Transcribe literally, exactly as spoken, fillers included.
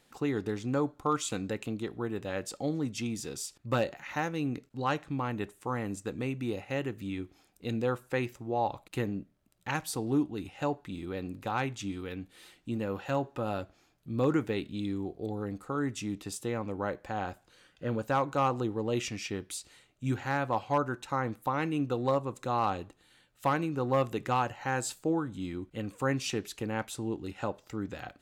clear. There's no person that can get rid of that. It's only Jesus. But having like-minded friends that may be ahead of you in their faith walk can absolutely help you and guide you and, you know, help uh, motivate you or encourage you to stay on the right path. And without godly relationships, you have a harder time finding the love of God, finding the love that God has for you, and friendships can absolutely help through that.